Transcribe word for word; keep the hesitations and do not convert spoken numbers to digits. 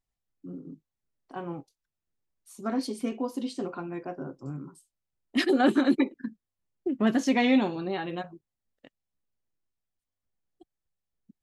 うん、あの素晴らしい成功する人の考え方だと思います。私が言うのもね、あれなんです。